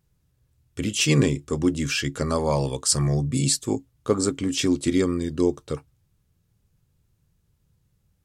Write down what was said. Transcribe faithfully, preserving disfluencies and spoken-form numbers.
Причиной, побудившей Коновалова к самоубийству, как заключил тюремный доктор,